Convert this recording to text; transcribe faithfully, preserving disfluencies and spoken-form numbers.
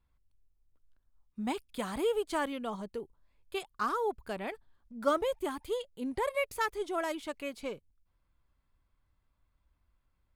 મેં ક્યારેય વિચાર્યું નહોતું કે આ ઉપકરણ ગમે ત્યાંથી ઈન્ટરનેટ સાથે જોડાઈ શકે છે.